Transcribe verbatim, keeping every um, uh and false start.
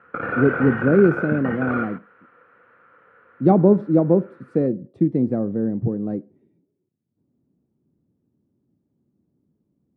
what, what Dre is saying around, like, y'all both y'all both said two things that were very important. Like,